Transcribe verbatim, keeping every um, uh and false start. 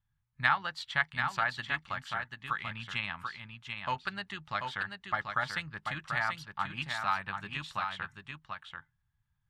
Now let's check inside the duplexer for any jams. Open the duplexer by pressing the two tabs on each side of the duplexer.